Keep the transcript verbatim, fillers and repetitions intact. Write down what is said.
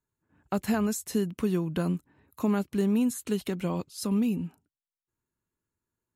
att hennes tid på jorden kommer att bli minst lika bra som min.